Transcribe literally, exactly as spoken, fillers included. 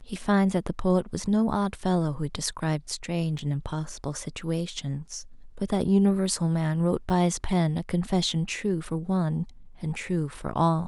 He finds that the poet was no odd fellow who described strange and impossible situations, but that universal man wrote by his pen a confession true for one and true for all.